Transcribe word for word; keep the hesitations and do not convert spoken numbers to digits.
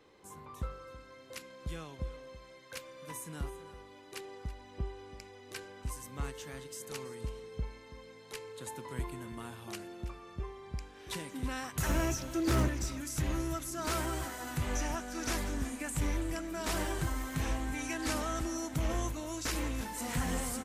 Yo, listen up. This is my tragic story, just the breaking of my heart. Check it. 나 아직도 너를 지울 수 없어. 자꾸 자꾸 네가 생각나. 네가 너무 보고 싶어.